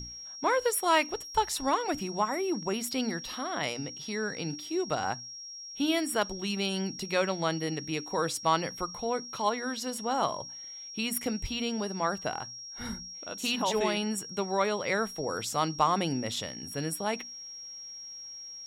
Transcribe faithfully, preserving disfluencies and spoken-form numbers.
Martha's like, what the fuck's wrong with you? Why are you wasting your time here in Cuba? He ends up leaving to go to London to be a correspondent for Collier's as well. He's competing with Martha. That's he healthy. Joins the Royal Air Force on bombing missions and is like,